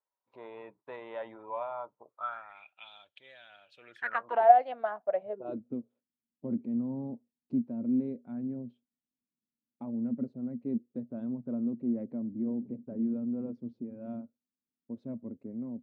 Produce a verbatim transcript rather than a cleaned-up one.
que te ayudó a, a, a, ¿qué? a solucionar. A capturar a alguien más, por ejemplo. Exacto. ¿Por qué no quitarle años a una persona que te está demostrando que ya cambió, que está ayudando a la sociedad? O sea, ¿por qué no?